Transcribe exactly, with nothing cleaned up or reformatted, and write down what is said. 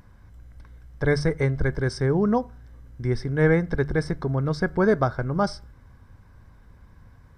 trece entre trece, uno. diecinueve entre trece, como no se puede, baja nomás.